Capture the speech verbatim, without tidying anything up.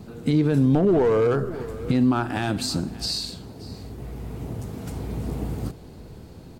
even more in my absence.